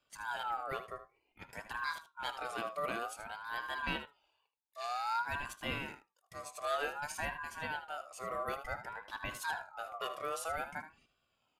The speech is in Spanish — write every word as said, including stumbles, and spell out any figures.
Hay un hueco entre tres metros de altura sobre el nivel del mar. En este postrado descende el experimento sobre un hueco con la cabeza dentro de ese hueco.